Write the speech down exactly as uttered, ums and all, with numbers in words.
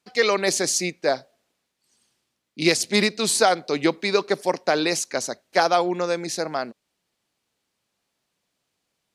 que lo necesita. Y Espíritu Santo, yo pido que fortalezcas a cada uno de mis hermanos.